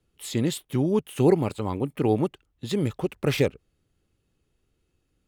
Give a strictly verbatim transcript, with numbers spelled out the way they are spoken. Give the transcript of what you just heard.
Since تیوٗت ژوٚر مرژٕوانگن تروومت ز مےٚ کھوٚت پرٛیشر۔